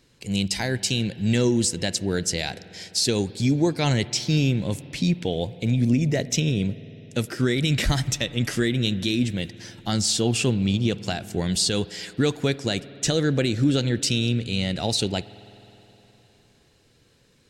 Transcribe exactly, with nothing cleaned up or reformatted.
And the entire team knows that that's where it's at. So you work on a team of people and you lead that team of creating content and creating engagement on social media platforms. So real quick, like tell everybody who's on your team and also like